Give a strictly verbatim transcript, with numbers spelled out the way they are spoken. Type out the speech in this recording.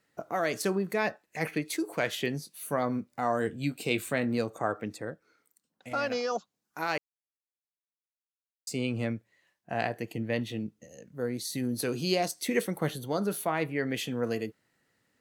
All right, so we've got actually two questions from our U K friend Neil Carpenter. And Hi, Neil. I seeing him uh, at the convention uh, very soon. So he asked two different questions. One's a five-year mission related.